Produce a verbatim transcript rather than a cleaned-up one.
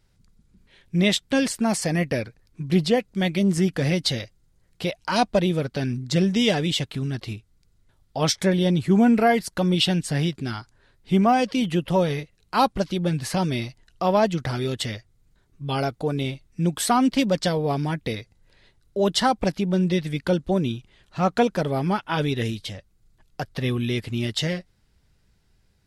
નેશનલ્સના senator બ્રિજેટ McKenzie કહે છે કે આ પરિવર્તન જલ્દી આવી શક્યું નથી. ઓસ્ટ્રેલિયન હ્યુમન રાઇટ્સ કમિશન સહિતના હિમાયતી જૂથોએ આ પ્રતિબંધ સામે અવાજ ઉઠાવ્યો છે. બાળકોને નુકસાનથી બચાવવા માટે ઓછા પ્રતિબંધિત વિકલ્પોની હાકલ કરવામાં આવી રહી છે. અત્રે ઉલ્લેખનીય છે